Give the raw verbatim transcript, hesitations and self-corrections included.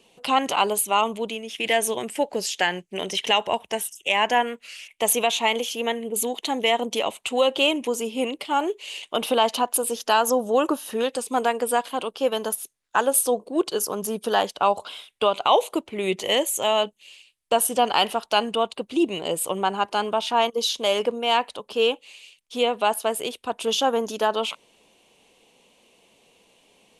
bekannt alles war und wo die nicht wieder so im Fokus standen. Und ich glaube auch, dass er dann, dass sie wahrscheinlich jemanden gesucht haben, während die auf Tour gehen, wo sie hin kann. Und vielleicht hat sie sich da so wohl gefühlt, dass man dann gesagt hat, okay, wenn das alles so gut ist und sie vielleicht auch dort aufgeblüht ist, äh, dass sie dann einfach dann dort geblieben ist. Und man hat dann wahrscheinlich schnell gemerkt, okay, hier, was weiß ich, Patricia, wenn die dadurch